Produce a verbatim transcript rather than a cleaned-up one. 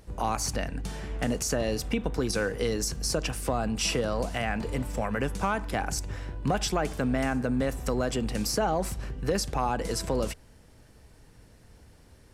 Austin. And it says, People Pleaser is such a fun, chill, and informative podcast. Much like the man, the myth, the legend himself, this pod is full of